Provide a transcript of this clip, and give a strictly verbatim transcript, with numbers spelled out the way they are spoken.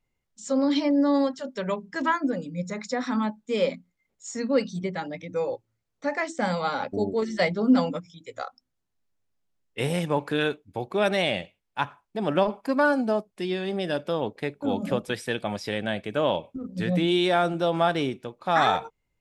その辺のちょっとロックバンドにめちゃくちゃハマって、すごい聴いてたんだけど、たかしさんは高校時代どんな音楽聴いてた？えー、僕、僕はね、あ、でもロックバンドっていう意味だと結構共うんうん。通してるかもしれないけど、うんうん。ジュディマリーとあか、